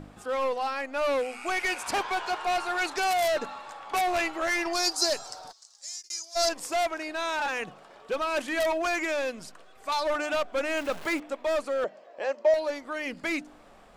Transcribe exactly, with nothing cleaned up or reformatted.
Throw line, no. Wiggins tip at the buzzer is good. Bowling Green wins it. eighty-one seventy-nine. DiMaggio Wiggins followed it up and in to beat the buzzer, and Bowling Green beat